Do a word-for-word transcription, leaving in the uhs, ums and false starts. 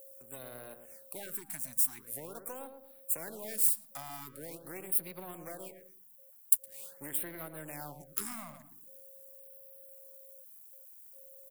the graphic because it's like vertical. So anyways, uh, great greetings to people on Reddit. We're streaming on there now.